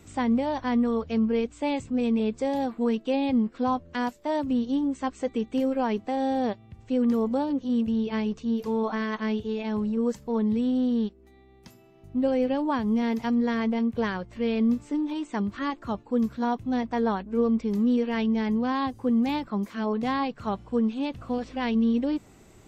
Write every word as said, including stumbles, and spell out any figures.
Sander Arno embraces manager Jurgen Klopp after being substitute Reuters Phil Noble editorial use only โดยระหว่างงานอำลาดังกล่าวเทรนต์ซึ่งให้สัมภาษณ์ขอบคุณคล็อปมาตลอดรวมถึงมีรายงานว่าคุณแม่ของเขาได้ขอบคุณเฮดโค้ชรายนี้ด้วย